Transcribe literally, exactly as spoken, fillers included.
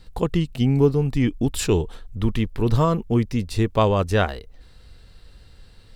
সবকটি কিংবদন্তির উৎস দুটি প্রধান ঐতিহ্যে পাওয়া যায়।